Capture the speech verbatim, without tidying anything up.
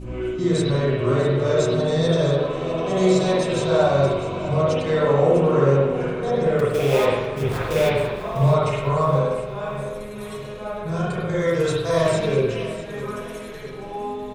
He has made a great investment in it, and he's exercised much care over it, and therefore expects much from it. Now compare this passage